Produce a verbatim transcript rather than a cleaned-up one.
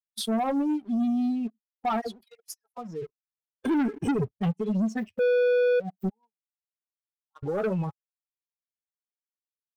some e faz o que ele precisa fazer. A inteligência artificial agora é uma